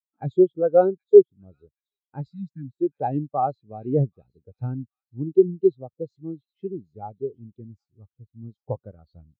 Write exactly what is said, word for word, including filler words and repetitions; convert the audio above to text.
اَسہِ اوس لگان تٔتھۍ مزٕ اَسہِ ٲسۍ تَمہِ سۭتۍ ٹایم پاس واریاہ زیادٕ گژھان وٕنکیٚن کِس وقتس منٛز چھُنہٕ زیادٕ وٕنکیٚنس وقتس منٛز کۄکر آسان